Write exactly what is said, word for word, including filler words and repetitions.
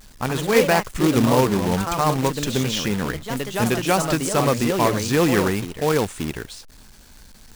On his way back through the motor room, Tom looked to the machinery and adjusted some of the auxiliary oil feeders.